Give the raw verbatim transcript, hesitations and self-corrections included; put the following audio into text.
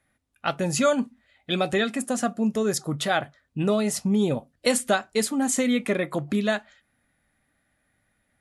Atención, el material que estás a punto de escuchar no es mío. Esta es una serie que recopila